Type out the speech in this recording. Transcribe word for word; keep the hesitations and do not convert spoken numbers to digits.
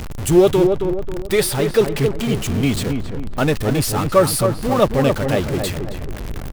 જુઓ તો, તે સાયકલ કેટલી જૂની છે અને તેની સાંકળ સંપૂર્ણપણે કટાઈ ગઈ છે.